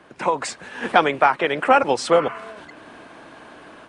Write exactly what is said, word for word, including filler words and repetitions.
Dog's coming back in, incredible swimmer.